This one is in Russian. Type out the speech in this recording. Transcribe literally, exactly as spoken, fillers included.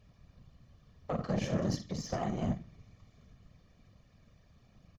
Покажи расписание.